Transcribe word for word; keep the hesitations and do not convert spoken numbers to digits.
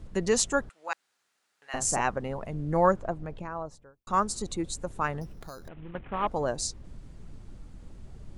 The district west of Ness Avenue and north of McAllister constitutes the finest part of the metropolis.